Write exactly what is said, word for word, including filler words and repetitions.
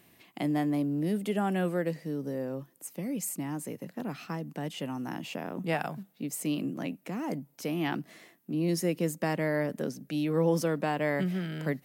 And then they moved it on over to Hulu. It's very snazzy. They've got a high budget on that show. Yeah. You've seen, like, god damn. Music is better. Those B-rolls are better. Mm-hmm.